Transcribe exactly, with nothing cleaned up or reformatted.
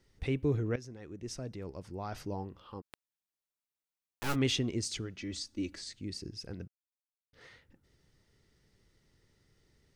people who resonate with this ideal of lifelong harmony. Our mission is to reduce the excuses and the